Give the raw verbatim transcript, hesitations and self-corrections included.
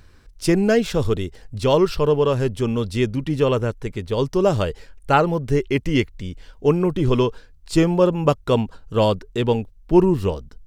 চেন্নাই শহরে জল সরবরাহের জন্য যে দুটি জলাধার থেকে জল তোলা হয়, তার মধ্যে এটি একটি, অন্যটি হল চেম্বরমবাক্কম হ্রদ এবং পোরুর হ্রদ।